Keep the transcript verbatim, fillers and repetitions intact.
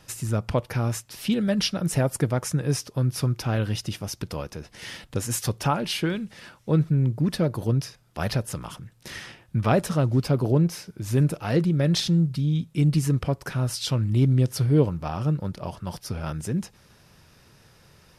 dass dieser Podcast vielen Menschen ans Herz gewachsen ist und zum Teil richtig was bedeutet. Das ist total schön und ein guter Grund, weiterzumachen. Ein weiterer guter Grund sind all die Menschen, die in diesem Podcast schon neben mir zu hören waren und auch noch zu hören sind.